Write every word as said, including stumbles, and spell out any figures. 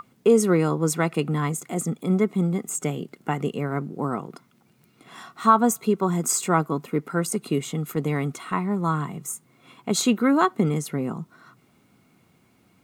Israel was recognized as an independent state by the Arab world. Hava's people had struggled through persecution for their entire lives. As she grew up in Israel,